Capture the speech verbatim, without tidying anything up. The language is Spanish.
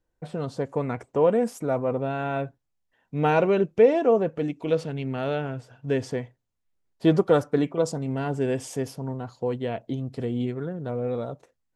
No sé, con actores, la verdad, Marvel, pero de películas animadas D C. Siento que las películas animadas de D C son una joya increíble, la verdad.